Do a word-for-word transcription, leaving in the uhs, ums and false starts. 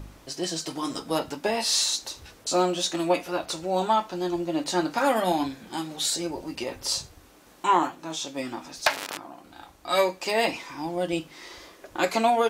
This is the one that worked the best. So I'm just going to wait for that to warm up, and then I'm going to turn the power on, and we'll see what we get. Alright, that should be enough. Let's turn the power on now. Okay, already, I can already